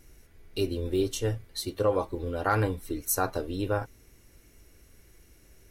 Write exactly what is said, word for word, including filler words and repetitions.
Ed invece si trova come una rana infilzata viva